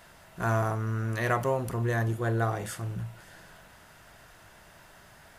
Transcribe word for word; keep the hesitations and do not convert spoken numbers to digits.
um, era proprio un problema di quell'iPhone.